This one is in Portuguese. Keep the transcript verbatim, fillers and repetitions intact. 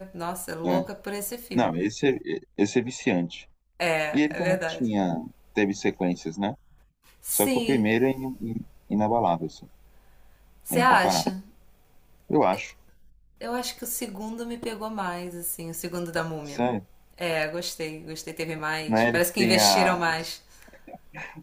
Nossa, É. louca por esse Não, filme. esse é, esse é viciante. É, E ele é também verdade. tinha, teve sequências, né? Só que o Sim, primeiro é in- in- inabalável, assim. É você incomparável. acha? Eu acho. Eu acho que o segundo me pegou mais, assim, o segundo da Múmia. Sério. É, gostei, gostei, teve mais. Né? Ele Parece que tem investiram a, mais.